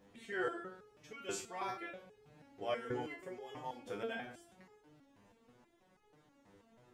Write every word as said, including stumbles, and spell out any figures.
here to the sprocket while you're moving from one home to the next.